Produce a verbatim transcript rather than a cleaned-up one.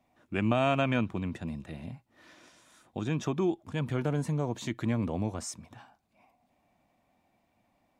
웬만하면 보는 편인데 어젠 저도 그냥 별다른 생각 없이 그냥 넘어갔습니다.